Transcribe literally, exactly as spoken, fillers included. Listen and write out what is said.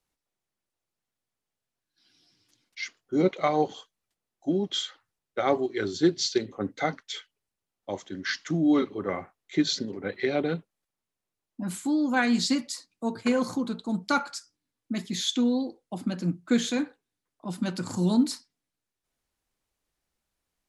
Spürt auch gut da, wo ihr sitzt, den Kontakt auf dem Stuhl oder Kissen oder Erde. En voel waar je zit ook heel goed het contact met je stoel of met een kussen of met de grond.